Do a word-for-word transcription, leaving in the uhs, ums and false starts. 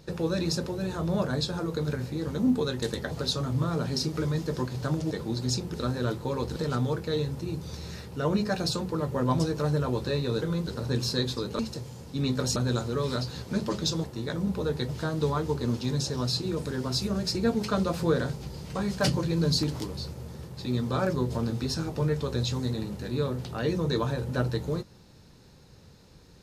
ese poder, y ese poder es amor, a eso es a lo que me refiero. No es un poder que te cae personas malas, es simplemente porque estamos te juzgues siempre detrás del alcohol o del amor que hay en ti. La única razón por la cual vamos detrás de la botella o detrás del sexo, detrás y mientras detrás de las drogas, no es porque somos tigas, no es un poder que buscando algo que nos llene ese vacío, pero el vacío no es, sigas buscando afuera, vas a estar corriendo en círculos. Sin embargo, cuando empiezas a poner tu atención en el interior, ahí es donde vas a darte cuenta